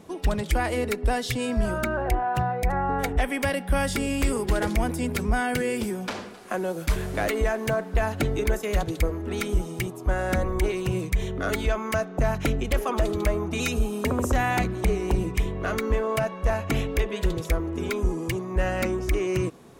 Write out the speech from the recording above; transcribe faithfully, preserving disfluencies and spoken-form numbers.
Wanna try it, it touching you. Everybody crushing you, but I'm wanting to marry you. I know go carry another, you know say I be complete, man, yeah. Now you matter, it's there for my mind inside, yeah. Now me water, baby give me something nice, yeah.